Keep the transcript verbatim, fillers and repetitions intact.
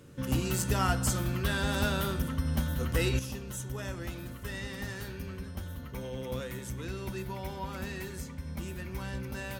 He's got some nerve, the patience wearing thin. Boys will be boys, even when they're